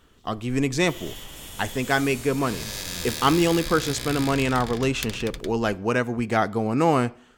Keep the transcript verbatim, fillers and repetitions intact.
I'll give you an example. I think I make good money. If I'm the only person spending money in our relationship or like whatever we got going on,